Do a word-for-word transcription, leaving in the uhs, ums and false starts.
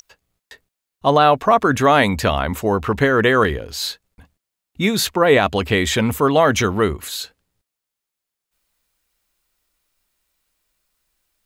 Allow proper drying time for prepared areas. Use spray application for larger roofs.